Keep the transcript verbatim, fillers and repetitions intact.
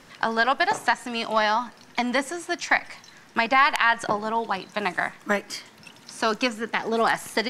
a little bit of sesame oil, and this is the trick. My dad adds a little white vinegar. Right. So it gives it that little acidity.